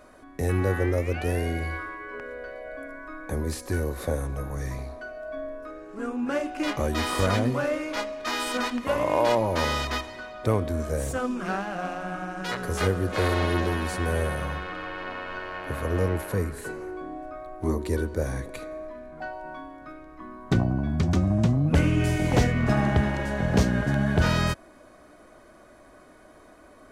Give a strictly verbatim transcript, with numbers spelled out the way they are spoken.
End of another day, and we still found a way. We'll make it. Are you crying? Way, someday, oh, don't do that. Somehow. Cause everything we lose now, with a little faith, we'll get it back.